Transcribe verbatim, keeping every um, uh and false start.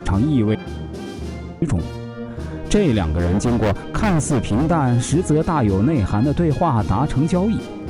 常意味中。这两个人经过看似平淡实则大有内涵的对话达成交易，